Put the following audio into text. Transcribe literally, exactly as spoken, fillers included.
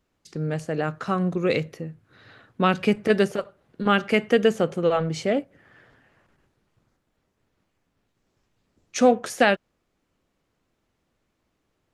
Mesela kanguru eti. Markette de sat- markette de satılan bir şey. Çok sert.